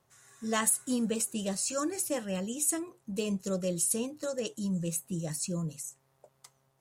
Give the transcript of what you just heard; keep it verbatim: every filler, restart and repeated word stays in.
Las investigaciones se realizan dentro del Centro de Investigaciones.